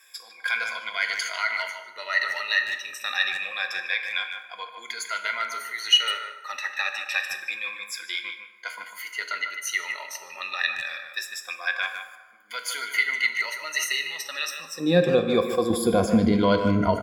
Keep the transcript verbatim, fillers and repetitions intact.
und kann das auch eine Weile tragen, auch über weitere Online-Meetings dann einige Monate hinweg. Ne? Aber gut ist dann, wenn man so physische Kontakte hat, die gleich zu Beginn irgendwie zu legen, davon profitiert dann die Beziehung auch so im Online-Business dann weiter. Würdest du Empfehlungen geben, wie oft man sich sehen muss, damit das funktioniert? Oder wie oft versuchst du das mit den Leuten auch